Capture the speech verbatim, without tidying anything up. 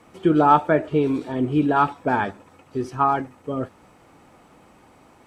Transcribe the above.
to laugh at him and he laughed back. His heart burst.